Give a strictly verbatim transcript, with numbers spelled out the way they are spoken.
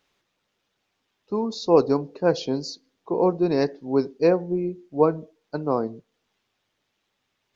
Two sodium cations coordinate with every one anion.